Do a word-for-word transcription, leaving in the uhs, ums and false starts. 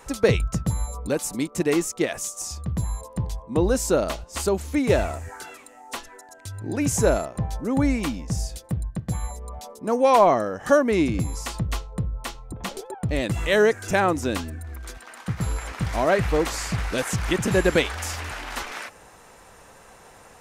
Debate. Let's meet today's guests. Melissa Sophia, Lisa Ruiz, Nawar Hermes, and Eric Townsend. All right, folks, let's get to the debate.